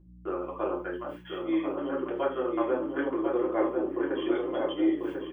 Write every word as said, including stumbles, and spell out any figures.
local engagement și în momentul de față avem trei producători care au folosit și